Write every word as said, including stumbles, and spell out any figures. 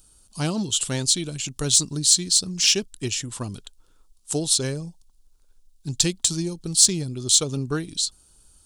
I almost fancied I should presently see some ship issue from it, full sail, and take to the open sea under the southern breeze.